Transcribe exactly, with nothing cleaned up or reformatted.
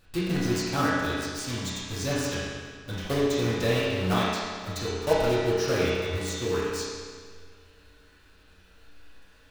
Dickens's characters seemed to possess him and haunt him day and night until properly portrayed in his stories.